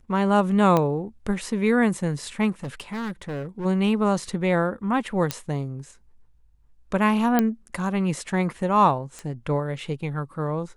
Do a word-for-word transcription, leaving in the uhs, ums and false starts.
My love, no, perseverance and strength of character will enable us to bear much worse things. But I haven't got any strength at all, said Dora, shaking her curls.